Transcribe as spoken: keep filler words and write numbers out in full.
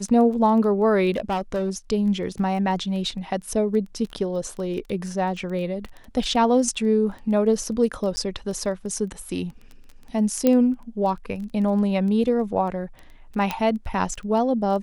was no longer worried about those dangers my imagination had so ridiculously exaggerated. The shallows drew noticeably closer to the surface of the sea, and soon, walking in only a meter of water, my head passed well above